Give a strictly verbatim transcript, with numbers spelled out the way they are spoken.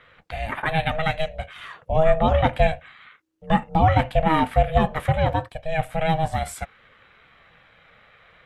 دي حاجة جميلة جدا. وبقول لك ايه، لا بقول لك ايه بقى، في رياضة في رياضات كتير، في رياضة زي السباحة